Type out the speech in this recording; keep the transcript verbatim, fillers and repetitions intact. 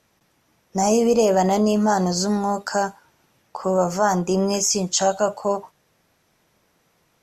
naho ibirebana n'impano z'Umwuka ku bavandimwe sinshaka ko